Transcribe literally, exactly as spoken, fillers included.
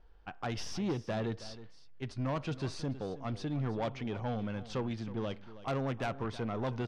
I, I see it that it's it's not just as simple. I'm sitting here watching at home, and it's so easy to be like, I don't like that person, I love this